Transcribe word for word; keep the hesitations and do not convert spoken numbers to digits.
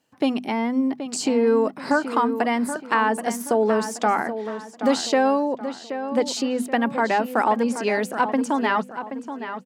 in to her confidence as a solo star. The show that she's been a part of for all these years, up until now,